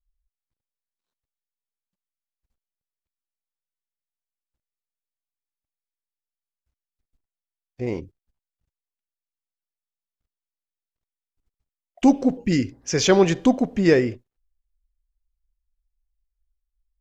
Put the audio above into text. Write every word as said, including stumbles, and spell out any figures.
Sim. Tucupi. Vocês chamam de tucupi aí.